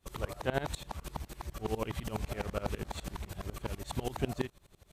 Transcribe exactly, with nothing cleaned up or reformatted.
like that, or if you don't care about it, you can have a fairly small transition.